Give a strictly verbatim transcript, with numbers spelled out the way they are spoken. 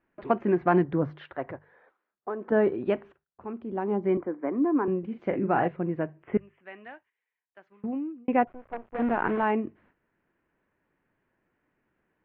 Trotzdem, es war eine Durststrecke. Und äh, jetzt kommt die lang ersehnte Wende. Man liest ja überall von dieser Zinswende. Das Volumen negativ funktionierender Anleihen